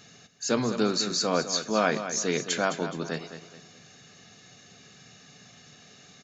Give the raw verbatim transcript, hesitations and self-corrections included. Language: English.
Some of those who saw its flight say it traveled with a